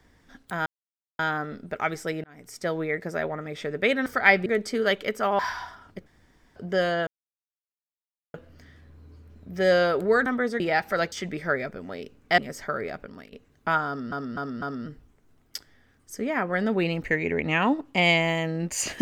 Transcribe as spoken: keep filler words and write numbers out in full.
Um, um but obviously, you know, it's still weird because I want to make sure the beta for Ivy good too. Like, it's all the the word numbers are yeah for like should be hurry up and wait. And is hurry up and wait. Um um um. um So yeah, we're in the waiting period right now, and